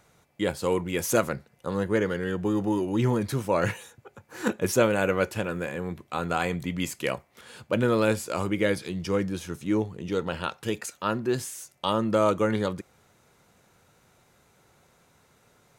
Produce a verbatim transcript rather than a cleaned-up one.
Yeah, so it would be a seven. I'm like, wait a minute, we, we, we went too far. A seven out of a ten on the on the IMDb scale. But nonetheless, I hope you guys enjoyed this review, enjoyed my hot takes on this, on the Guardians of the